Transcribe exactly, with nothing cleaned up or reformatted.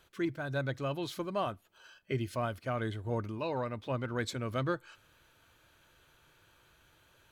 pre-pandemic levels for the month. eighty-five counties recorded lower unemployment rates in November.